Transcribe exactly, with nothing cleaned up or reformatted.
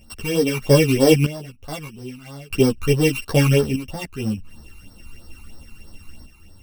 Clearly, for the old man and probably an eye to a privileged corner in the top room.